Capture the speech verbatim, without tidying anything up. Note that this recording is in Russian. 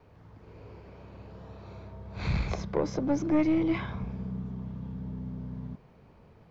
Способы сгорели.